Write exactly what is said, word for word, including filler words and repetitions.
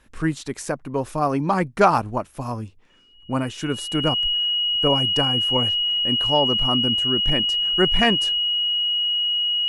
preached acceptable folly. My God, what folly! When I should have stood up, though I died for it, and called upon them to repent. Repent!